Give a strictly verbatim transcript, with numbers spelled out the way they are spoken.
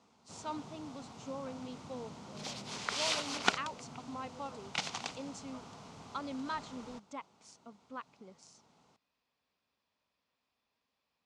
Something was drawing me forward, drawing me out of my body into unimaginable depths of blackness.